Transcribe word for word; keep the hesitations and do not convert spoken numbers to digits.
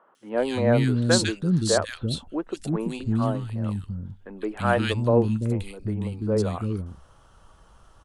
The young man descended the steps with the queen behind him, and behind them both came the demon Zadok.